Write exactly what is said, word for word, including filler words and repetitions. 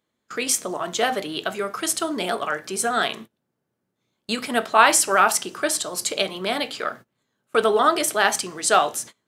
Increase the longevity of your crystal nail art design. You can apply Swarovski crystals to any manicure. For the longest lasting results,